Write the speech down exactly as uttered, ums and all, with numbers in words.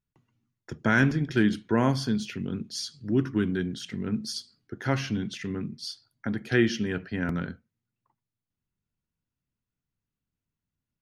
The band includes brass instruments, woodwind instruments, percussion instruments, and occasionally a piano.